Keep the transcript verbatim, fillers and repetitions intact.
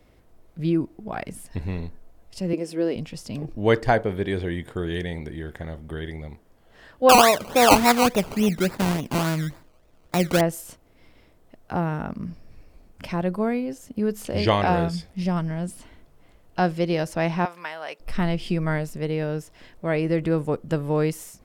view-wise, mm-hmm. which I think is really interesting. What type of videos are you creating that you're kind of grading them? Well, so I have like a few different, um, I guess, um, categories, you would say. Genres. Um, genres of video. So I have my like kind of humorous videos where I either do a vo- the voice